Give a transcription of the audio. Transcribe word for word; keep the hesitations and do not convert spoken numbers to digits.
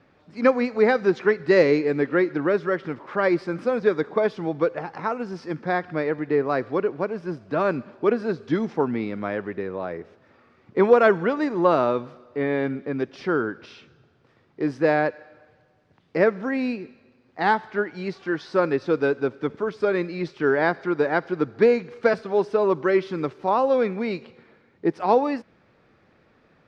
You know, we, we have this great day and the great the resurrection of Christ, and sometimes we have the question, well, but how does this impact my everyday life? What what has this done? What does this do for me in my everyday life? And what I really love in, in the church is that every after Easter Sunday, so the, the, the first Sunday in Easter, after the after the big festival celebration, the following week, it's always